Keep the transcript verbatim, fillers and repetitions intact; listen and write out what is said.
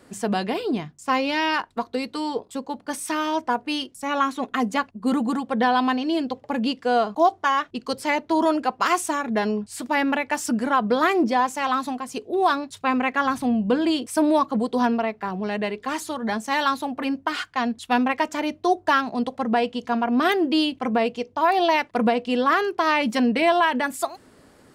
sebagainya. Saya waktu itu cukup kesal, tapi saya langsung ajak guru-guru pedalaman ini untuk pergi ke kota, ikut saya turun ke pasar, dan supaya mereka segera belanja, saya langsung kasih uang supaya mereka langsung beli semua kebutuhan mereka, mulai dari kasur, dan saya langsung perintahkan supaya mereka cari tukang untuk perbaiki kamar mandi, perbaiki toilet, perbaiki lantai, jendela, dan semua.